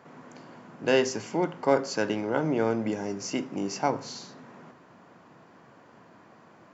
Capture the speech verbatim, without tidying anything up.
There IS A Food Court Selling Ramyeon behind Sydney's House